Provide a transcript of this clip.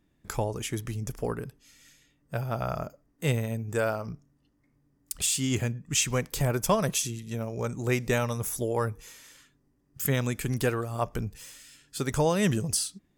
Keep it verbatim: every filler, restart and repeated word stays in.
called that she was being deported. Uh, and um, she had she went catatonic. She, you know, went laid down on the floor, and family couldn't get her up, and so they call an ambulance.